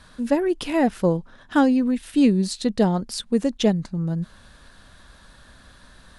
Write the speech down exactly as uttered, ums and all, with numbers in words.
Very careful how you refuse to dance with a gentleman.